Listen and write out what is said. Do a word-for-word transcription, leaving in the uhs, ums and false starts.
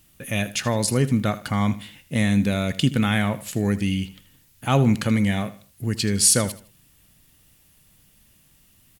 at charles latham dot com, and uh, keep an eye out for the album coming out, which is Self